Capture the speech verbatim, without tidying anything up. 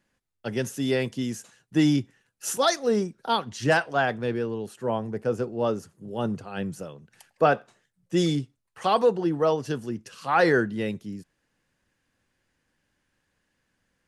against the Yankees. The slightly oh, jet lag, maybe a little strong because it was one time zone, but the probably relatively tired Yankees